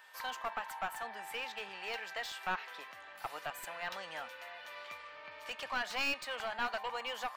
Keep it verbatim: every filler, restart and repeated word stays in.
com a participação dos ex-guerrilheiros das Farc. A votação é amanhã. Fique com a gente, o Jornal da Globo News já